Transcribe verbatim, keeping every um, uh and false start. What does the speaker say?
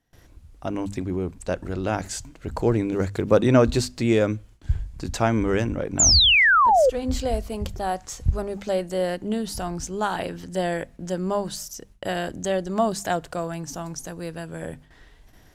I don't think we were that relaxed recording the record, but you know, just the um, the time we're in right now. But strangely, I think that when we play the new songs live, they're the most uh, they're the most outgoing songs that we've ever